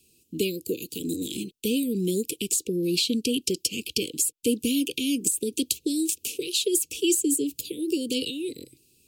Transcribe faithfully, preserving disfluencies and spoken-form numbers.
They're guac on the line. They are milk expiration date detectives. They bag eggs like the twelve precious pieces of cargo they are.